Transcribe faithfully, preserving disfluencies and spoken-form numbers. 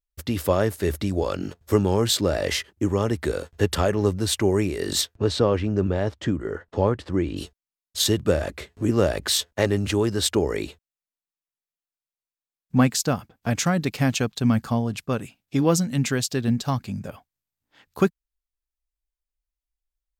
fifty-five fifty-one. From r slash erotica, the title of the story is Massaging the Math Tutor, Part three. Sit back, relax, and enjoy the story. Mike, stop. I tried to catch up to my college buddy. He wasn't interested in talking, though. Quick.